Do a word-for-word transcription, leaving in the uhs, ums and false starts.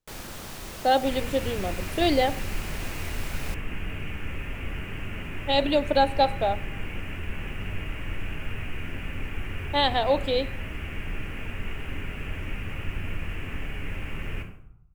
Daha böyle bir şey duymadım. Söyle. He biliyorum, Franz Kafka. He he okey.